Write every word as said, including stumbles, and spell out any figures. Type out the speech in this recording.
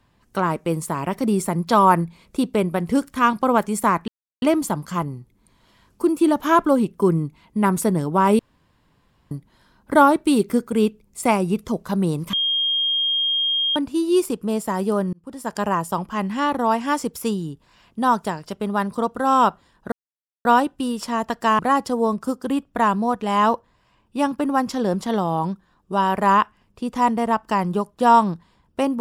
กลายเป็นสารคดีสัญจรที่เป็นบันทึกทางประวัติศาสตร์เล่มสำคัญคุณธีรภาพโลหิตกุลนำเสนอไว้ร้อยปีคึกฤทธิ์แซยิดถกเขมรค่ะวันที่ยี่สิบเมษายนพุทธศักราชสองพันห้าร้อยห้าสิบสี่นอกจากจะเป็นวันครบรอบร้อยปีชาตการราชวงศ์คึกฤทธิ์ปราโมทย์แล้วยังเป็นวันเฉลิมฉลองวาระที่ท่านได้รับการยกย่องเป็น